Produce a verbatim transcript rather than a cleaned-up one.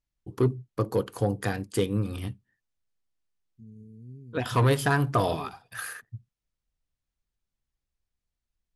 ปุ๊บปรากฏโครงการเจ๊งอย่างเงี้ยอืมและเขาไม่สร้างต่ออะ